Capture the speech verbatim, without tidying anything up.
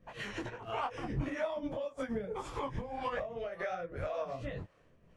Yo, I'm posting this. Oh my, oh my god. Oh. Shit.